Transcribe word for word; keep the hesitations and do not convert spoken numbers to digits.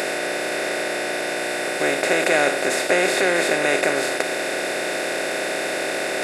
We take out the spacers and make them